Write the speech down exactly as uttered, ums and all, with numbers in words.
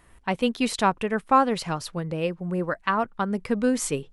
I think you stopped at her father's house one day when we were out on the Kabousie.